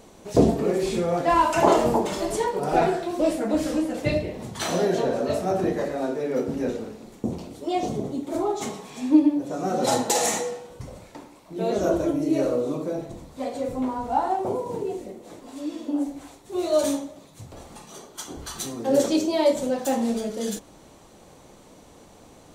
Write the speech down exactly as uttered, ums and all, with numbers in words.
Ну еще. Да, а? Быстро, быстро, быстро, степки. Рыжая, ну смотри, как она берет нежно. Нежно и прочее. Это надо? Никогда так не делала. Ну-ка. Я тебе помогаю. Ну, если. Ну и ладно. Она стесняется на камеру это.